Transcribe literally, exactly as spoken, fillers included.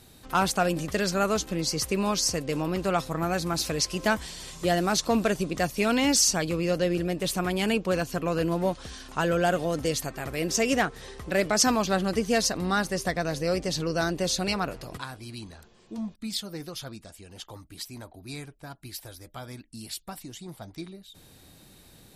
Hasta veintitrés grados, pero insistimos, de momento la jornada es más fresquita y además con precipitaciones. Ha llovido débilmente esta mañana y puede hacerlo de nuevo a lo largo de esta tarde. Enseguida repasamos las noticias más destacadas de hoy. Te saluda antes Sonia Maroto. Adivina. Un piso de dos habitaciones con piscina cubierta, pistas de pádel y espacios infantiles